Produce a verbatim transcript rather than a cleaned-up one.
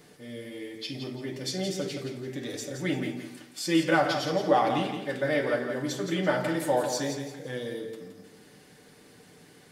eh, cinque buchetti a sinistra, cinque buchetti a destra. Quindi se i bracci sono uguali, per la regola che abbiamo visto prima, anche le forze eh,